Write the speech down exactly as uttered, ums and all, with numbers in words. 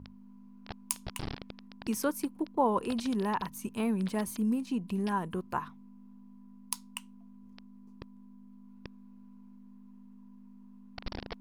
Ìṣọ̀tìpúpọ̀ èjìlá àti ẹ̀rin já sí méjìdínláàádọ́ta.